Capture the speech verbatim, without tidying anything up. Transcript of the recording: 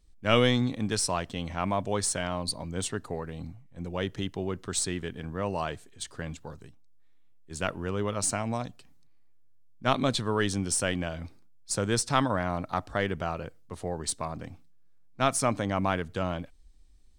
Knowing and disliking how my voice sounds on this recording and the way people would perceive it in real life is cringeworthy. Is that really what I sound like? Not much of a reason to say no, so this time around I prayed about it before responding. Not something I might have done